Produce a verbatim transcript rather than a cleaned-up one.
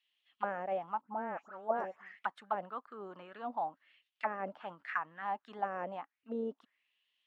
มาแรงมากๆเพราะว่าเลยค่ะปัจจุบันก็คือในเรื่องของการแข่งขันนะคะกีฬาเนี่ยมี